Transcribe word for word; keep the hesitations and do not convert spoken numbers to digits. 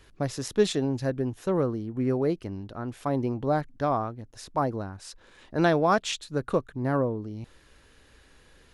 My suspicions had been thoroughly reawakened on finding Black Dog at the spyglass, and I watched the cook narrowly.